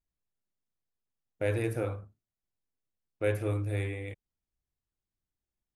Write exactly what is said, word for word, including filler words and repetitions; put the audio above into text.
Vậy thì thường vậy thường thì